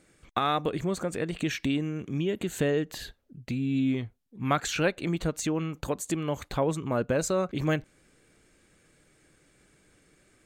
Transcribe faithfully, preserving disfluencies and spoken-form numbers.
Aber ich muss ganz ehrlich gestehen, mir gefällt die Max Schreck-Imitation trotzdem noch tausendmal besser. Ich meine,